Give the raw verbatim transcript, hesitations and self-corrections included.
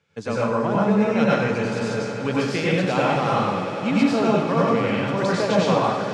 As a reminder, with Stamps dot com, use code PROGRAM for special offer.